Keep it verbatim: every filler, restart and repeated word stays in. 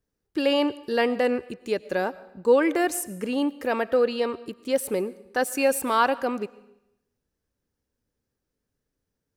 Plan, London इत्यत्र Golders green crematorium इत्यस्मिन् तस्य स्मारकं विद्यते।